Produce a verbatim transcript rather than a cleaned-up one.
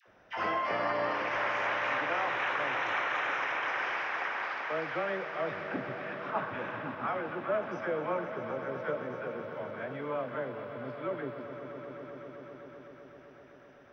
Well, Johnny, I was, I was about to say welcome, but they certainly said it for me, and you are very welcome. It's lovely to